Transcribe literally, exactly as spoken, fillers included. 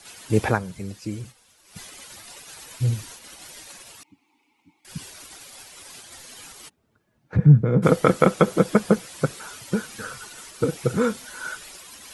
มีพลัง energy อืม